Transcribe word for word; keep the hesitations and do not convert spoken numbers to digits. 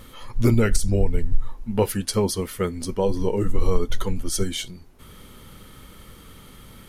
The next morning, Buffy tells her friends about the overheard conversation.